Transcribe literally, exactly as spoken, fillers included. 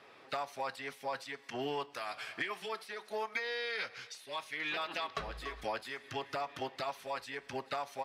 Tá fode, fode puta, eu vou te comer. Sua filha tá pode, pode puta, puta, fode, puta, fode.